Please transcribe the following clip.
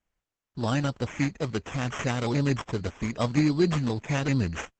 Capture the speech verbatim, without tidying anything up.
Line up the feet of the cat shadow image to the feet of the original cat image.